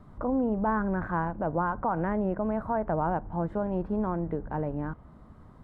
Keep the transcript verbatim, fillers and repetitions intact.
ก็มีบ้างนะคะแบบว่าก่อนหน้านี้ก็ไม่ค่อยแต่ว่าแบบพอช่วงนี้ที่นอนดึกอะไรเงี้ย